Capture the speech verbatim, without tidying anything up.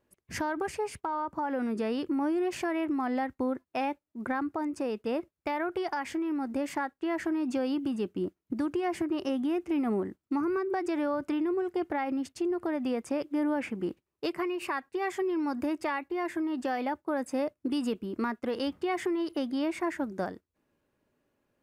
সর্বশেষ পাওয়া ফল অনুযায়ী ময়ূরেশ্বরের মল্লারপুর এক গ্রাম পঞ্চায়েতের তেরোটি আসনের মধ্যে সাতটি আসনে জয়ী বিজেপি, দুটি আসনে এগিয়ে তৃণমূল। মোহাম্মদবাজারেও তৃণমূলকে প্রায় নিশ্চিহ্ন করে দিয়েছে গেরুয়া শিবির। এখানে সাতটি আসনের মধ্যে চারটি আসনে জয়লাভ করেছে বিজেপি, মাত্র একটি আসনেই এগিয়ে শাসক দল।